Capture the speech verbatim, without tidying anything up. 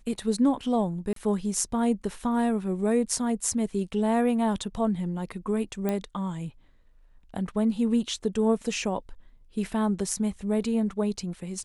It was not long before he spied the fire of a roadside smithy glaring out upon him like a great red eye, and when he reached the door of the shop, he found the smith ready and waiting for his